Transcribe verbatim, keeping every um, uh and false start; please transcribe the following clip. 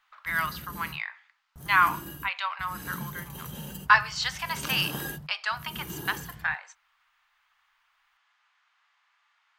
barrels for one year. Now, I don't know if they're older than you. I was just gonna say, I don't think it specifies.